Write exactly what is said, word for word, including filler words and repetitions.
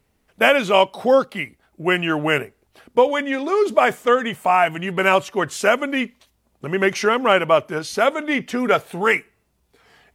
That is all quirky when you're winning. But when you lose by thirty-five and you've been outscored seventy, let me make sure I'm right about this, seventy-two to three,